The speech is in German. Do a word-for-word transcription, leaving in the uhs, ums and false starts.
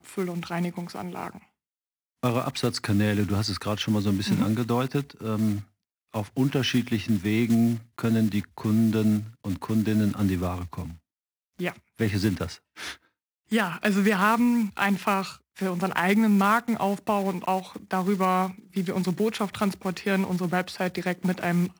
Abfüll- und Reinigungsanlagen. Eure Absatzkanäle, du hast es gerade schon mal so ein bisschen mhm. angedeutet. Ähm, auf unterschiedlichen Wegen können die Kunden und Kundinnen an die Ware kommen. Ja. Welche sind das? Ja, also wir haben einfach für unseren eigenen Markenaufbau und auch darüber, wie wir unsere Botschaft transportieren, unsere Website direkt mit einem